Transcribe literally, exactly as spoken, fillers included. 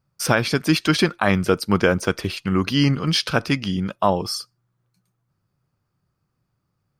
zeichnet sich durch den Einsatz modernster Technologien und Strategien aus.